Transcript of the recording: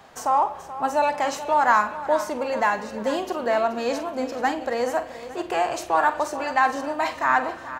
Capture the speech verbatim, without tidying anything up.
só, mas ela quer explorar possibilidades dentro dela mesma, dentro da empresa, e quer explorar possibilidades no mercado